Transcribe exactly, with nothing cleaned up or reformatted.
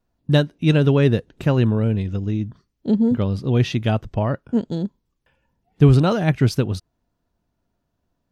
Now, you know, the way that Kelly Maroney, the lead mm-hmm. girl, is the way she got the part. Mm-mm. There was another actress that was